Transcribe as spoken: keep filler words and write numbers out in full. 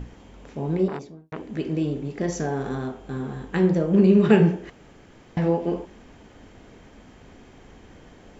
For me is weekly because uh, uh, I'm the only one I will